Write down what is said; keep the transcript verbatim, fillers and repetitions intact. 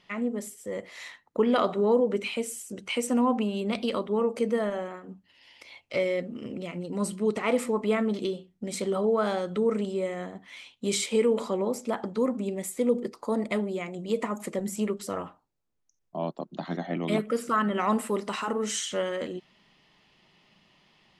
يعني بس كل ادواره بتحس بتحس ان هو بينقي ادواره كده. آه، يعني مظبوط، عارف هو بيعمل ايه، مش اللي هو دور ي- يشهره وخلاص، لا دور بيمثله بإتقان قوي، يعني بيتعب في تمثيله بصراحة. اه طب ده حاجة حلوة هي جدا. قصة عن العنف والتحرش، آه،